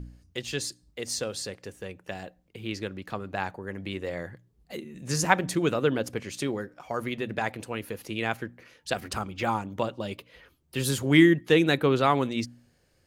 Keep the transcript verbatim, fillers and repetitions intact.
It's just, it's so sick to think that he's going to be coming back. We're going to be there. This has happened too with other Mets pitchers too, where Harvey did it back in twenty fifteen after, it was after Tommy John. But like, there's this weird thing that goes on when these